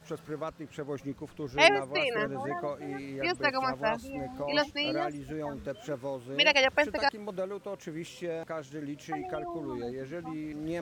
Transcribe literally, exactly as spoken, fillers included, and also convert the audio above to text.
przez prywatnych przewoźników, którzy na własne ryzyko i jakby na własny koszt realizują te przewozy. Przy takim modelu to oczywiście każdy liczy i kalkuluje. Jeżeli nie